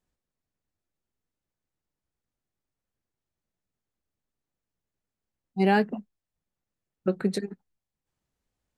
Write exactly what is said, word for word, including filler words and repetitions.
Merak et, bakacağım.